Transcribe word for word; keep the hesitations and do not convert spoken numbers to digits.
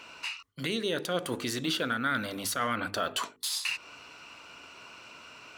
mbili ya tatu ukizidisha na nane ni sawa na tatu.